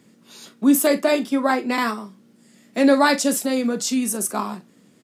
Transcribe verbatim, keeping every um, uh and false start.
We say thank you right now. In the righteous name of Jesus, God.